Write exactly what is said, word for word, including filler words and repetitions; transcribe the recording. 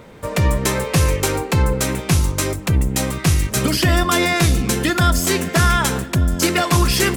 В душе моей ты навсегда, тебя лучше